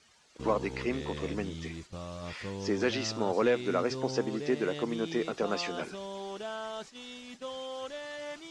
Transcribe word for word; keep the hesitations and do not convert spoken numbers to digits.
voire des crimes contre l'humanité. Ces agissements relèvent de la responsabilité de la communauté internationale.